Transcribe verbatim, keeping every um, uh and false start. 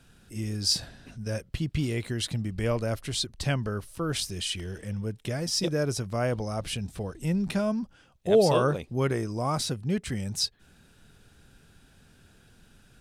is that P P acres can be baled after September first this year. And would guys see yep. that as a viable option for income, or Absolutely. would a loss of nutrients